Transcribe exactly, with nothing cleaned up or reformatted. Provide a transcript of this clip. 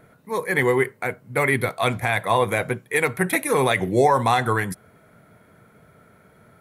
Well, anyway, we I don't need to unpack all of that, but in a particular, like, warmongering